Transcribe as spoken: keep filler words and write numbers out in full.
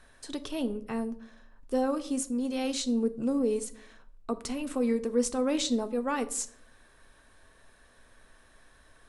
to the king, and though his mediation with Louis, obtain for you the restoration of your rights.